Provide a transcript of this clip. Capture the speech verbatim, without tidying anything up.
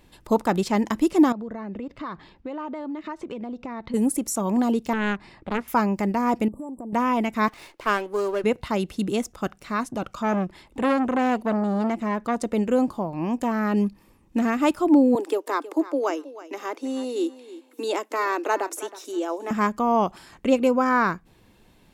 พบกับดิฉันอภิคณาบุราริศค่ะเวลาเดิมนะคะ สิบเอ็ดนาฬิกา ถึง สิบสองนาฬิกา รับฟังกันได้เป็นเพื่อนกันได้นะคะทาง ดับเบิลยู ดับเบิลยู ดับเบิลยู ดอท ไทย พี บี เอส พอดแคสต์ ดอท คอม เรื่องแรกวันนี้นะคะก็จะเป็นเรื่องของการนะคะให้ข้อมูลเกี่ยวกับผู้ป่วยนะคะที่มีอาการระดับสีเขียวนะคะก็เรียกได้ว่า